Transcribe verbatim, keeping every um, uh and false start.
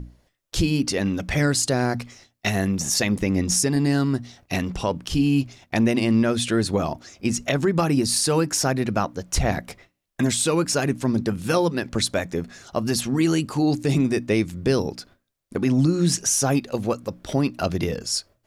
Keat and the pair stack, and same thing in Synonym and PubKey, and then in Nostr as well, is everybody is so excited about the tech, and they're so excited from a development perspective of this really cool thing that they've built, that we lose sight of what the point of it is.